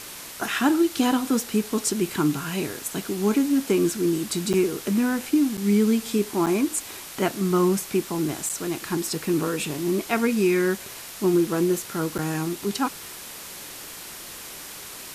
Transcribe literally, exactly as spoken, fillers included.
how do we get all those people to become buyers? Like, what are the things we need to do? And there are a few really key points that most people miss when it comes to conversion. And every year when we run this program, we talk